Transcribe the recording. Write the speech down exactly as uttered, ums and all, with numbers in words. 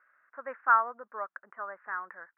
So they followed the brook until they found her.